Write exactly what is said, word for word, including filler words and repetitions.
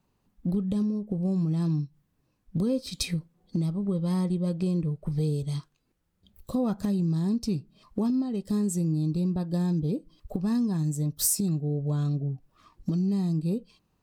guddamu okuba omulamu bwe kityo nabo bwe baali bagenda okubeera. Ko Wakayima nti wamma leka nze ngende mbagambe kubanga nze nkusinga obwangu. Munnange